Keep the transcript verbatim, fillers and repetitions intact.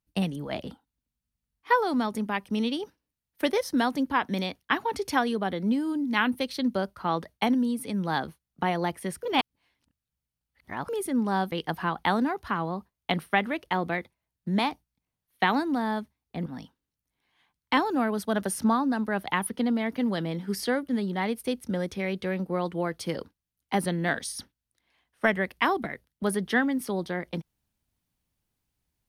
anyway. Hello, Melting Pot community. For this Melting Pot Minute, I want to tell you about a new nonfiction book called Enemies in Love by Alexis Quinet. Enemies in Love of how Eleanor Powell and Frederick Elbert met, fell in love, and really. Eleanor was one of a small number of African-American women who served in the United States military during World War Two as a nurse. Frederick Elbert was a German soldier and